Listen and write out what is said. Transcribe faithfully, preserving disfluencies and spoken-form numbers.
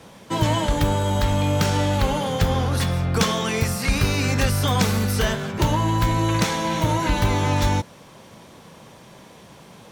Коли зійде сонце.